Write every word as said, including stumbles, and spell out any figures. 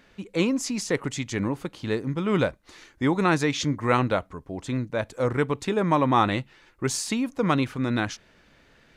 The A N C Secretary-General Fikile Mbalula. The organisation ground up reporting that Rebothile Malomane received the money from the National